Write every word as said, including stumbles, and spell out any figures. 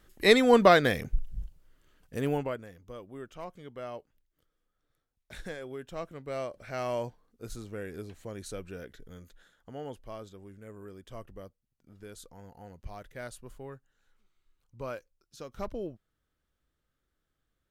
anyone by name. Anyone by name. But we were talking about we were talking about how this is very this is a funny subject, and I'm almost positive we've never really talked about this on on a podcast before. But so a couple